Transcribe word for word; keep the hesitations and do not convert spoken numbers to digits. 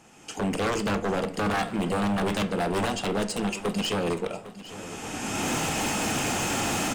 Els conreus de cobertora milloren l'hàbitat de la vida salvatge en l'explotació agrícola.